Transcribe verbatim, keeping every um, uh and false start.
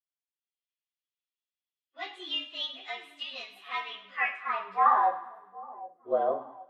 What do you think of students having part-time jobs? Well,